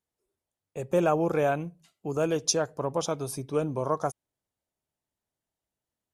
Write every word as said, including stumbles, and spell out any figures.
Epe laburrean, udaletxeak proposatu zituen borroka zenbait ekimen.